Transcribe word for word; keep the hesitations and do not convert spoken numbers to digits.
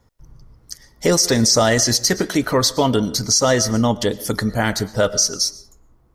Hailstone size is typically correspondent to the size of an object for comparative purposes.